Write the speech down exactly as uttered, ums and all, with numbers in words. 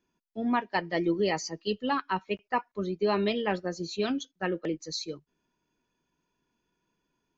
Un mercat de lloguer assequible afecta positivament les decisions de localització.